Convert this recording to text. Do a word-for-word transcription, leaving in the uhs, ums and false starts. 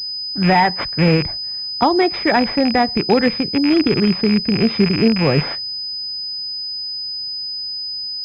That's great. I'll make sure I send back the order sheet immediately so you can issue the invoice.